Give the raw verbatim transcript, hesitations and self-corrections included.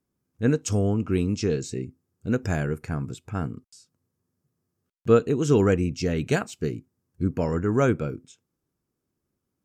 in a torn green jersey and a pair of canvas pants. But it was already Jay Gatsby, who borrowed a rowboat.